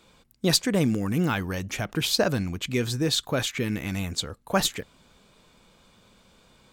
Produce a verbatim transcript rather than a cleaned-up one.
Yesterday morning I read chapter seven, which gives this question and answer question.